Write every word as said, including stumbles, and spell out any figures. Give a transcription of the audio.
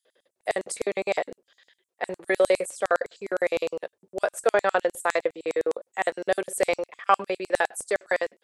and tuning in and really start hearing what's going on inside of you and noticing how maybe that's different